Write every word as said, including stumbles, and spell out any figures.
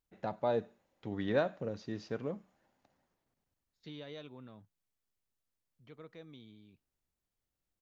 etapa de tu vida, por así decirlo? Sí, hay alguno. Yo creo que mi,